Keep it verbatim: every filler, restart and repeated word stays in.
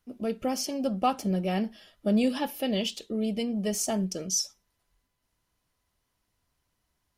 by pressing the button again when you have finished reading this sentence.